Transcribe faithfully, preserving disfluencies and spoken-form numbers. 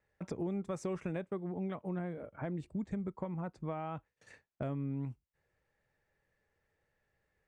Und was Social Network unheimlich gut hinbekommen hat, war ähm,